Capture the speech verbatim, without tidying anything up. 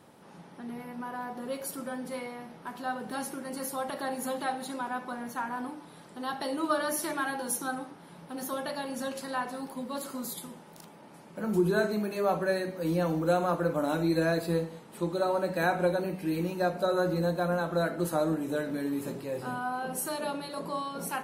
અને મારા દરેક સ્ટુડન્ટ જે આટલા બધા સ્ટુડન્ટ છે સો ટકા રિઝલ્ટ આવ્યું છે મારા શાળાનું અને આ પહેલું વર્ષ છે મારા દસમાનું અને સો ટકા રિઝલ્ટ છે. આજે હું ખૂબ જ ખુશ છું. મેડમ, ગુજરાતી મીડિયમ આપણે અહીંયા ઉમરામાં આપણે ભણાવી રહ્યા છે, છોકરાઓને કયા પ્રકારની ટ્રેનિંગ આપતા હતા જેના કારણે આપણે આટલું સારું રિઝલ્ટ મેળવી શક્યા છે? સર, અમે લોકો